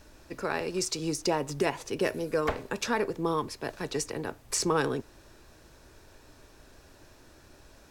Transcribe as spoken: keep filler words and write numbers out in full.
The cry. I used to use Dad's death to get me going. I tried it with Mom's, but I just end up smiling.